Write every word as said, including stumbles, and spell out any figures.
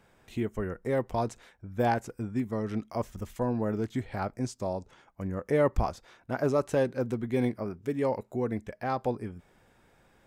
here for your AirPods, that's the version of the firmware that you have installed on your AirPods. Now, as I said at the beginning of the video, according to Apple, if